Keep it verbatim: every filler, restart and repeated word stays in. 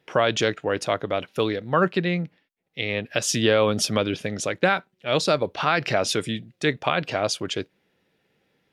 project where I talk about affiliate marketing and S E O and some other things like that. I also have a podcast. So if you dig podcasts, which I